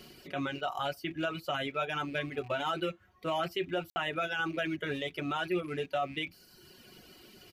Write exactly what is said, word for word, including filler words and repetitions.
Comment Asif लब साहिबा का नाम का वीडियो बना दो। तो आसिफ लब साहिबा का नाम का वीडियो लेके मैं वीडियो तो आप देख